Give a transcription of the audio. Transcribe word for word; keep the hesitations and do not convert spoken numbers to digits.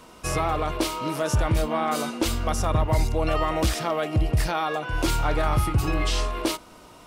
Zala, invest ka me bala. Pasara bampone ba no tlhaba ke dikhala. A ke hafi Gucci.